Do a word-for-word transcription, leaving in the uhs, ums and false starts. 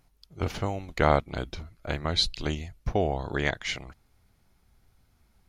The film garnered a mostly poor reaction.